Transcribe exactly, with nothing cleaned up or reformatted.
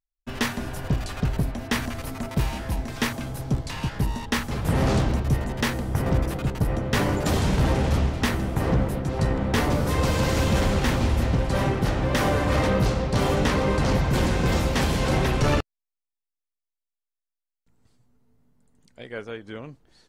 Hey guys, how you doing?